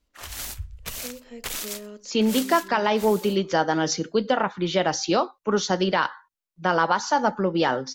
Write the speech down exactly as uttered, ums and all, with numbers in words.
S'indica que l'aigua utilitzada en el circuit de refrigeració procedirà de la bassa de pluvials.